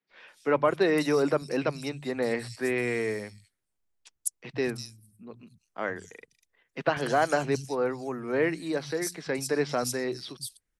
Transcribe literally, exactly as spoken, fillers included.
Pero aparte de ello, él, tam- él también tiene este, este, no- a ver, estas ganas de poder volver y hacer que sea interesante sus